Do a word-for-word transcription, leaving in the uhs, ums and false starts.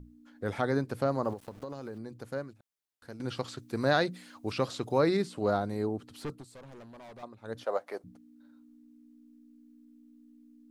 الحاجة دي انت فاهم انا بفضلها لان انت فاهم تخليني شخص اجتماعي وشخص كويس، ويعني وبتبسطني الصراحة لما انا اقعد اعمل حاجات شبه كده.